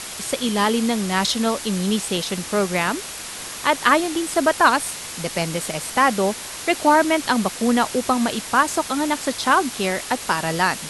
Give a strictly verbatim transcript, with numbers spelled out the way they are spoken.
sa ilalim ng National Immunization Program at ayon din sa batas, depende sa estado, requirement ang bakuna upang maipasok ang anak sa childcare at paaralan.